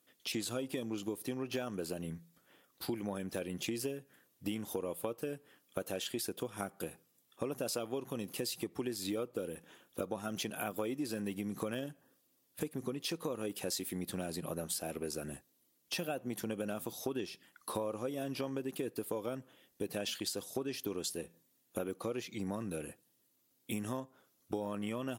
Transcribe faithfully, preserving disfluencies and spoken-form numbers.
چیزهایی که امروز گفتیم رو جمع بزنیم. پول مهمترین چیزه، دین خرافاته و تشخیص تو حقه. حالا تصور کنید کسی که پول زیاد داره و با همچین عقایدی زندگی میکنه، فکر میکنید چه کارهای کثیفی میتونه از این آدم سر بزنه؟ چقدر میتونه به نفع خودش کارهایی انجام بده که اتفاقاً به تشخیص خودش درسته و به کارش ایمان داره؟ اینها بانیان